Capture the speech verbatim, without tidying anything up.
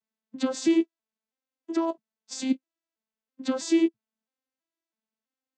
女子女子女子